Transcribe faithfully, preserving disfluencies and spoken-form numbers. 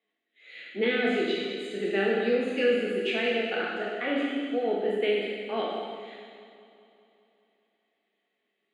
Now's your chance to develop your skills as a trader for up to eighty-four percent off.